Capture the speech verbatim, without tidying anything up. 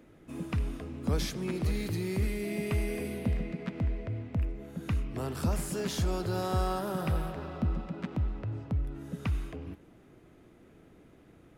کاش میدیدی من خسته شدم